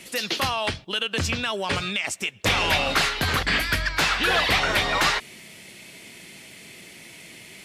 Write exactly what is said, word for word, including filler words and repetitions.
and fall. Little did you know I'm a nasty dog. Yeah.